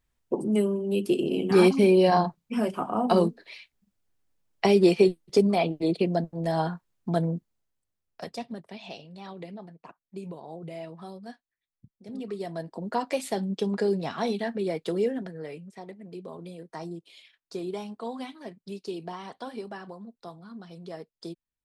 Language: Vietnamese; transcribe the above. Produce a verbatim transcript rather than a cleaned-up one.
cũng như như chị nói Vậy thì ờ, cái hơi thở nữa. ừ ê, vậy thì Trinh nè, vậy thì mình ờ, mình ờ, chắc mình phải hẹn nhau để mà mình tập đi bộ đều hơn á. Giống như bây giờ mình cũng có cái sân chung cư nhỏ vậy đó, bây giờ chủ yếu là mình luyện sao để mình đi bộ đều, tại vì chị đang cố gắng là duy trì ba tối thiểu ba buổi một tuần á, mà hiện giờ chị